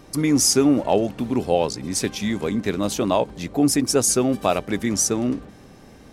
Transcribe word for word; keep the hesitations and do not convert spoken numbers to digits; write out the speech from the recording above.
Menção ao Outubro Rosa, iniciativa internacional de conscientização para a prevenção